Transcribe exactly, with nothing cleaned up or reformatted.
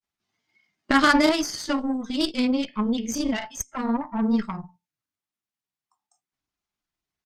Paradise Sorouri est né en exil à Ispahan en Iran.